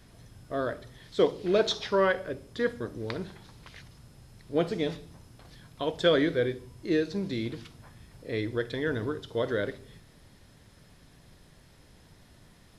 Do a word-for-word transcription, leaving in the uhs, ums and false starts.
All right, so let's try a different one. Once again, I'll tell you that it is indeed a rectangular number. It's quadratic.